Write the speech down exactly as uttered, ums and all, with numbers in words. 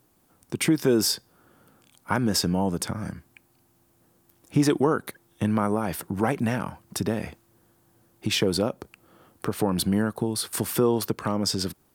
The truth is, I miss him all the time. He's at work in my life right now, today. He shows up, performs miracles, fulfills the promises of